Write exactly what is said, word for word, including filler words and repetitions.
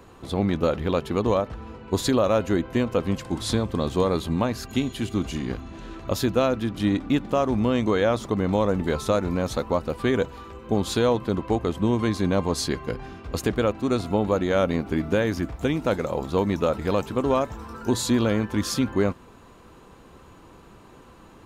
A umidade relativa do ar oscilará de oitenta a vinte por cento nas horas mais quentes do dia. A cidade de Itarumã, em Goiás, comemora aniversário nesta quarta-feira, com o céu tendo poucas nuvens e névoa seca. As temperaturas vão variar entre dez e trinta graus. A umidade relativa do ar oscila entre cinquenta